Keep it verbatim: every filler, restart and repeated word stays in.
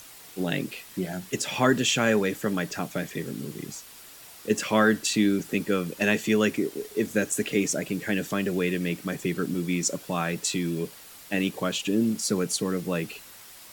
blank. Yeah. It's hard to shy away from my top five favorite movies. It's hard to think of, and I feel like if that's the case, I can kind of find a way to make my favorite movies apply to any question. So it's sort of like,